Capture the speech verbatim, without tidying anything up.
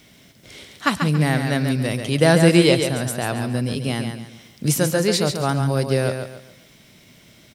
Hát még nem, nem mindenki, de azért igyekszem ezt elmondani, igen. Viszont az is ott van, hogy